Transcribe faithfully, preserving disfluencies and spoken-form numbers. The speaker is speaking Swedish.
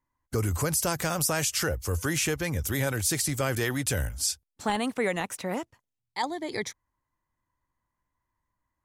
Go to quince.com slash trip for free shipping and three sixty-five day returns. Planning for your next trip? Elevate your trip.